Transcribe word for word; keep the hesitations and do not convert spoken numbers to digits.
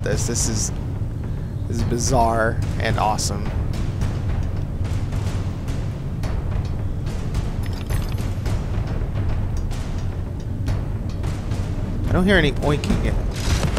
this. This is this is bizarre and awesome. I don't hear any oinking yet.